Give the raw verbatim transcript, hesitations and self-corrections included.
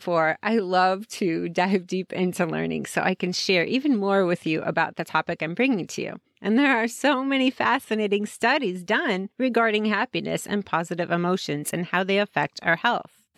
for. I love to dive deep into learning so I can share even more with you about the topic I'm bringing to you. And there are so many fascinating studies done regarding happiness and positive emotions and how they affect our health.